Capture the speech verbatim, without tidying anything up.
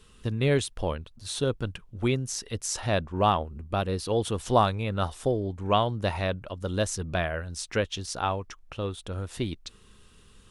the nearest point, the serpent winds its head round, but is also flung in a fold round the head of the lesser bear and stretches out close to her feet.